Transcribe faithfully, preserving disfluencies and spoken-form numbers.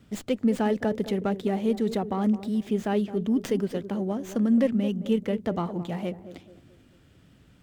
Ballistic missile का तजुर्बा किया है जो जापान की फ़िज़ाई हदूद से गुजरता हुआ समंदर में गिरकर तबाह हो गया है।